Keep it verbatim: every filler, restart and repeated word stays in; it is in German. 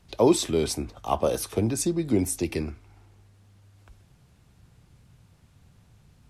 auslösen, aber es könnte sie begünstigen.